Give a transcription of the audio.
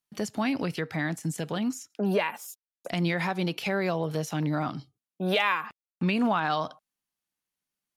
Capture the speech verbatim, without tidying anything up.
at this point with your parents and siblings? Yes. And you're having to carry all of this on your own. Yeah. Meanwhile,